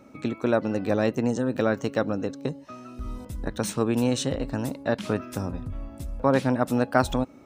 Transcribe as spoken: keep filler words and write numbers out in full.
Click করলে আপনাদের গ্যালারিতে নিয়ে যাবে। গ্যালারি থেকে আপনাদেরকে একটা ছবি নিয়ে এসে এখানে অ্যাড করে দিতে হবে। পর এখানে আপনাদের কাস্টমার